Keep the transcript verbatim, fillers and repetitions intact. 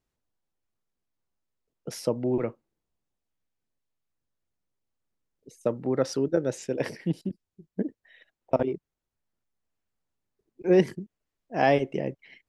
السبورة. السبورة سودة بس لا. طيب. عادي عادي.